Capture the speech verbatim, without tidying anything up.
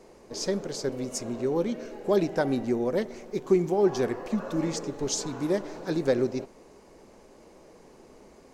Sempre servizi migliori, qualità migliore e coinvolgere più turisti possibile a livello di